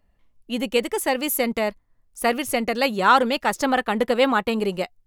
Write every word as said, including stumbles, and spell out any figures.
இதுக்கு எதுக்கு service centre? Service சென்டர்ல யாருமே கஸ்டமர கண்டுக்கவே மாட்டேங்கிறீங்க.